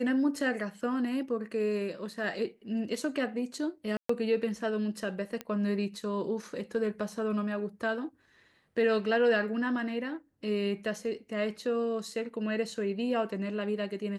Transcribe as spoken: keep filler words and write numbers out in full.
Tienes muchas razones, porque, o sea, eh, mm, eso que has dicho es algo que yo he pensado muchas veces cuando he dicho, uff, esto del pasado no me ha gustado, pero claro, de alguna manera eh, te has- te ha hecho ser como eres hoy día o tener la vida que tienes